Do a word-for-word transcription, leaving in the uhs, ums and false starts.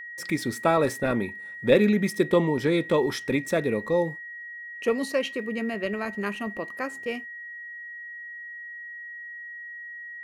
sú stále s nami. Verili by ste tomu, že je to už tridsať rokov? Čomu sa ešte budeme venovať v našom podcaste?